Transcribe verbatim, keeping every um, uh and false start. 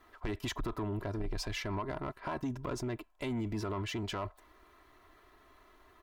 hogy egy kis kutatómunkát végezhessen magának. Hát itt bazd meg ennyi bizalom sincs a